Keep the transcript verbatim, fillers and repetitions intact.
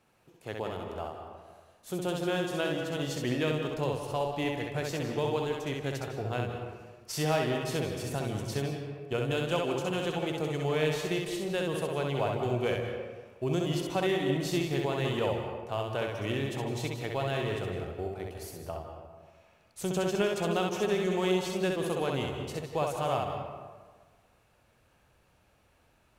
개관합니다. 순천시는 지난 이천이십일 년부터 사업비 백팔십육억 원을 투입해 착공한 지하 일 층, 지상 이 층, 연면적 오천여 제곱미터 규모의 시립 신대도서관이 완공돼 오는 이십팔 일 임시 개관에 이어 다음 달 구 일 정식 개관할 예정이라고 밝혔습니다. 순천시는 전남 최대 규모인 신대도서관이 책과 사람,